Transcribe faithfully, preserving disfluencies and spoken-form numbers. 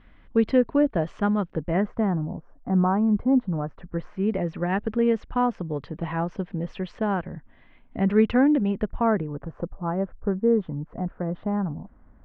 We took with us some of the best animals, and my intention was to proceed as rapidly as possible to the house of Mister Sutter, and return to meet the party with a supply of provisions and fresh animals.